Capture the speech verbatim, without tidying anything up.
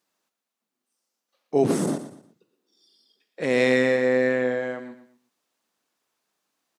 Uf. Eh,